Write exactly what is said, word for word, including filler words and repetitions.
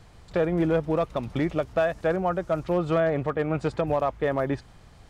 Steering wheel है पूरा complete लगता है। स्टीयरिंग माउंटेड कंट्रोल्स जो है, इंफोटेनमेंट सिस्टम और आपके एम आई डी